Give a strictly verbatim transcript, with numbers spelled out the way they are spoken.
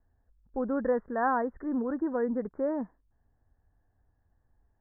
புது ட்ரெஸ்ல ஐஸ்கிரீம் உருகி வழிஞ்சிடுச்சே.